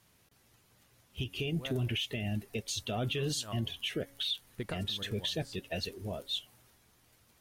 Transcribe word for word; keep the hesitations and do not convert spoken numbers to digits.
He came well, to understand its dodges and tricks, and to accept it as it was.